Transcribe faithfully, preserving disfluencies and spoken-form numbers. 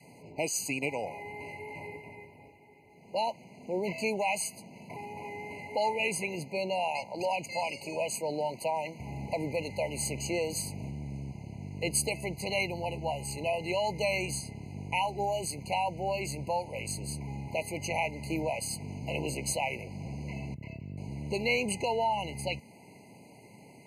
has seen it all. Well, we're in Key West. Boat racing has been uh, a large part of Key West for a long time, every bit of thirty-six years. It's different today than what it was. You know, the old days, outlaws and cowboys and boat races. That's what you had in Key West, and it was exciting. The names go on. It's like